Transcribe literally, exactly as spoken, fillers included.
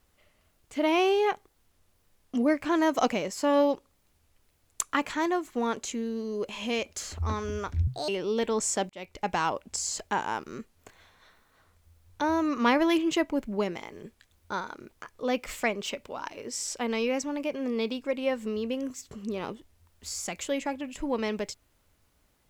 Today, we're kind of, okay, so I kind of want to hit on a little subject about um, um, my relationship with women, um, like friendship-wise. I know you guys want to get in the nitty-gritty of me being, you know, sexually attracted to women, but